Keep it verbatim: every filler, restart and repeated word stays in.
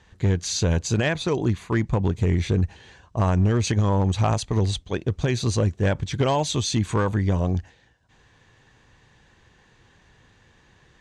It's, uh, it's an absolutely free publication on nursing homes, hospitals, places like that. But you can also see Forever Young.